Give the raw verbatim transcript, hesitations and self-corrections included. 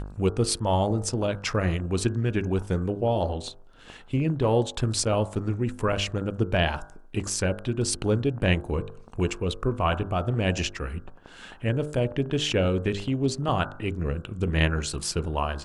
with a small and select train, was admitted within the walls. He indulged himself in the refreshment of the bath, accepted a splendid banquet, which was provided by the magistrate, and affected to show that he was not ignorant of the manners of civilized